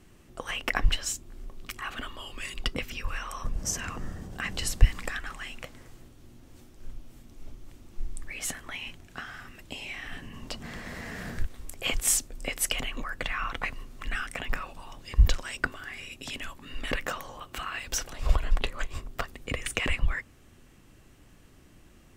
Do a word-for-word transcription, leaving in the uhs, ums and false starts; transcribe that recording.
like, I'm just having a moment, if you will. So I've just been kind of like recently, um, and it's it's getting worked out. I'm not gonna go all into like my, you know, medical vibes of like what I'm doing, but it is getting worked.